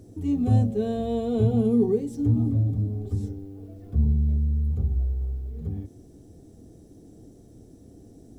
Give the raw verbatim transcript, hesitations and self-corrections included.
The mannerisms